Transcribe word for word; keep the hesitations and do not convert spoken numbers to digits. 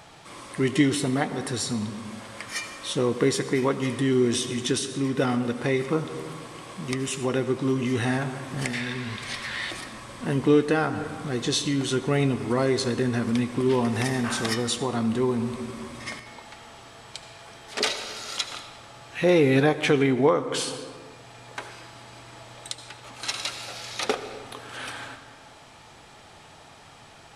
reduce the magnetism. So basically what you do is you just glue down the paper, use whatever glue you have, and, and glue it down. I just use a grain of rice. I didn't have any glue on hand, so that's what I'm doing. Hey, it actually works.